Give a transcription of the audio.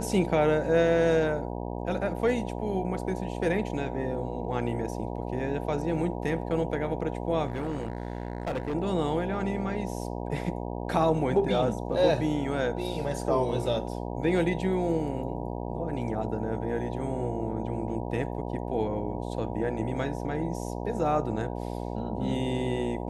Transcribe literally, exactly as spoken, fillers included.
Assim, cara, é... ela- foi, tipo, uma experiência diferente, né, ver um, um anime assim, porque já fazia muito tempo que eu não pegava pra, tipo, ah, ver um... Cara, querendo ou não, ele é um anime mais calmo, entre Bobinho. aspas, É, bobinho, é. bobinho, mais calmo, Pô, exato. venho ali de um... Não é ninhada, né, venho ali de um, de um, de um tempo que, pô, eu só via anime mais, mais pesado, né? Uhum. E